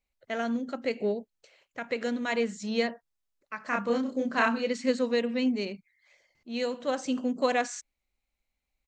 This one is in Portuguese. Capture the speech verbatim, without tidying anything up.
ela nunca pegou, tá pegando maresia, acabando com o carro e eles resolveram vender. E eu tô assim com o coração